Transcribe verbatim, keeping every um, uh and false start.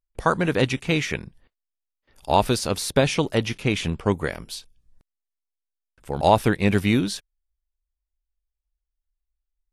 Department of Education, Office of Special Education Programs. For author interviews,